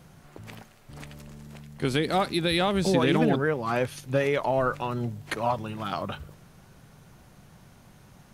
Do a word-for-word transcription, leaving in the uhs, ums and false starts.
Because they, uh, they obviously well, they don't. Even in real life, they are ungodly loud.